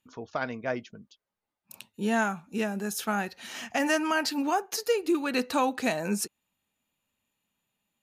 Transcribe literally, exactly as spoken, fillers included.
for fan engagement. Yeah, yeah, that's right. And then, Martin, what do they do with the tokens?